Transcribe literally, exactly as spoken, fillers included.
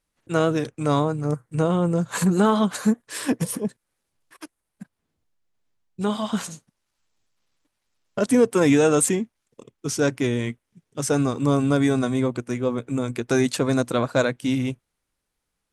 No, de- no, no, no, no, no, no. A ti no te han ayudado así. O sea que, o sea, no, no, no ha habido un amigo que te digo, no, que te ha dicho ven a trabajar aquí.